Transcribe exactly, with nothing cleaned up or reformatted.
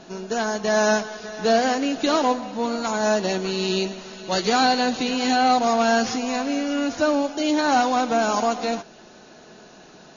أندادا ذلك رب العالمين وجعل فيها رواسي من فوقها وبارك